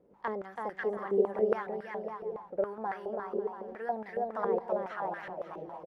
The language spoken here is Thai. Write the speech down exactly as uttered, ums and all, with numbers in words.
อ่านหนังสือพิมพ์วันนี้หรือยังรู้ไหมเรื่องนั้นกลายเป็นข่าวทันที